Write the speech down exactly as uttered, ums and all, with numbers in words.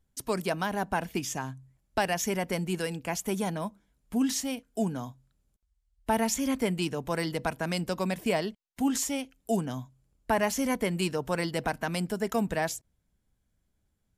Por llamar a Parcisa. Para ser atendido en castellano, pulse uno. Para ser atendido por el departamento comercial, pulse uno. Para ser atendido por el departamento de compras,